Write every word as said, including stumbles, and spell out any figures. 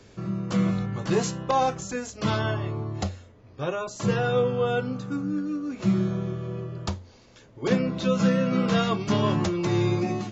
Well, this box is mine, but I'll sell one to you. Winter's in the morning.